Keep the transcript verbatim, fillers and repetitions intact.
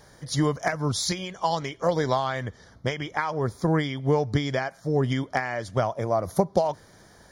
you have ever seen on the early line. Maybe hour three will be that for you as well. A lot of football